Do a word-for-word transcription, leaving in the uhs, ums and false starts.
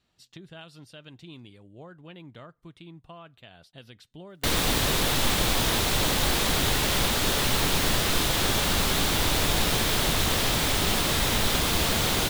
twenty seventeen, the award-winning Dark Poutine podcast has explored the...